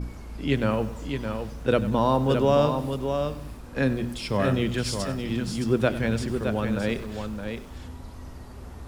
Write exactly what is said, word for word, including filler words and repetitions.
you know, you know, that a mom would love, mom would love, and sure, and you just, sure. and you just, you live that fantasy for one night, for one night.